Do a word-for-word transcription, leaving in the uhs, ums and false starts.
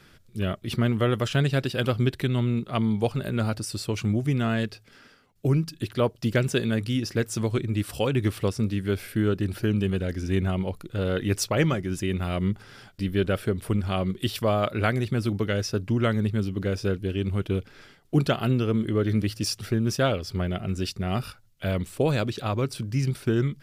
Ja, ich meine, weil wahrscheinlich hatte ich einfach mitgenommen, am Wochenende hattest du Social Movie Night und ich glaube, die ganze Energie ist letzte Woche in die Freude geflossen, die wir für den Film, den wir da gesehen haben, auch äh, jetzt zweimal gesehen haben, die wir dafür empfunden haben. Ich war lange nicht mehr so begeistert, du lange nicht mehr so begeistert. Wir reden heute unter anderem über den wichtigsten Film des Jahres, meiner Ansicht nach. Ähm, vorher habe ich aber zu diesem Film